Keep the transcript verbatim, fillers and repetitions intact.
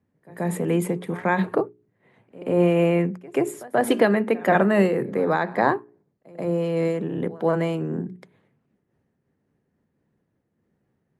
acá se le dice churrasco, eh, que es básicamente carne de, de vaca. Eh, le ponen